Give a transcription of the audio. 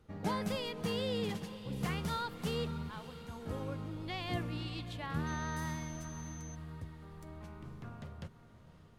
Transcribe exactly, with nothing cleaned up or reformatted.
Was it me who sang off key? I was no ordinary child.